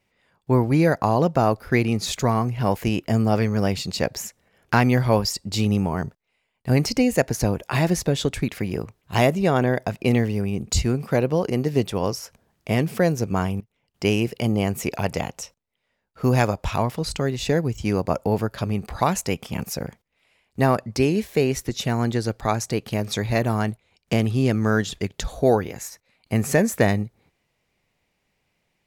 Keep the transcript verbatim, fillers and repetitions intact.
where we are all about creating strong, healthy, and loving relationships. I'm your host, Jeannie Moore. Now, in today's episode, I have a special treat for you. I had the honor of interviewing two incredible individuals and friends of mine, Dave and Nancy Audette, who have a powerful story to share with you about overcoming prostate cancer. Now, Dave faced the challenges of prostate cancer head on, and he emerged victorious. And since then,